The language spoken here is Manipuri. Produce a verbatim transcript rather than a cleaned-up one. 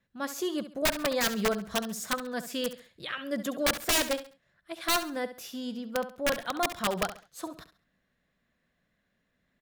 ꯃꯁꯤꯒꯤ ꯄꯣꯠ ꯃꯌꯥꯝ ꯌꯣꯟꯐꯝ ꯁꯪ ꯑꯁꯤ ꯌꯥꯝꯅ ꯖꯨꯒꯣꯠ ꯆꯥꯗꯦ꯫ ꯑꯩꯍꯥꯛꯅ ꯊꯤꯔꯤꯕ ꯄꯣꯠ ꯑꯃ ꯐꯥꯎꯕ ꯁꯨꯡꯐꯪ